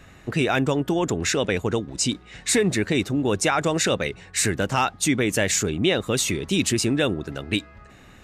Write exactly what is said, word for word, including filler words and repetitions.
可以安装多种设备或者武器，甚至可以通过加装设备使得它具备在水面和雪地执行任务的能力。